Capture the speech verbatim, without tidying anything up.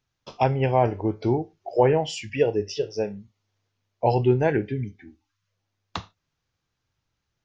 Amiral Gotō, croyant subir des tirs ennemis, ordonna le demi-tour.